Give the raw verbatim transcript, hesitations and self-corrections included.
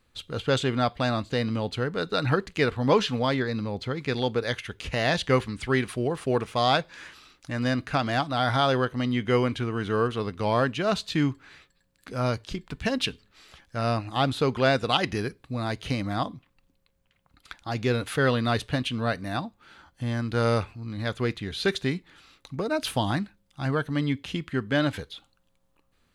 especially if you're not planning on staying in the military. But it doesn't hurt to get a promotion while you're in the military, get a little bit extra cash, go from three to four, four to five, and then come out. And I highly recommend you go into the reserves or the Guard just to uh, keep the pension. Uh, I'm so glad that I did it when I came out. I get a fairly nice pension right now, and uh, you have to wait till you're sixty, but that's fine. I recommend you keep your benefits.